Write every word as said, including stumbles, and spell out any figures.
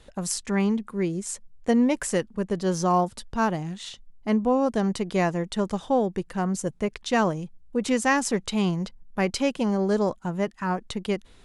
of strained grease, then mix it with the dissolved potash, and boil them together till the whole becomes a thick jelly, which is ascertained by taking a little of it out to get